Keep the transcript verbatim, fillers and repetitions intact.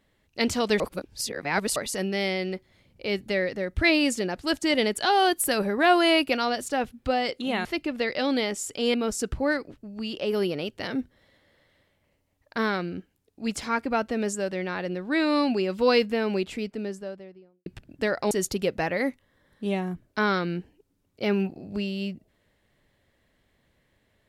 until they're survivors, and then it, they're they're praised and uplifted, and it's oh, it's so heroic and all that stuff. But yeah. in the thick of their illness and most support, we alienate them. Um, we talk about them as though they're not in the room. We avoid them. We treat them as though they're the only their own is to get better. Yeah. Um, and we